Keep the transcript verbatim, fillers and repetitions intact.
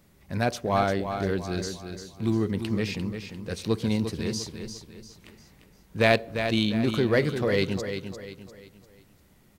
And that's why, that's why there's this, this Blue Ribbon Commission that's, that's looking into this, this that, that the Nuclear Regulatory Agency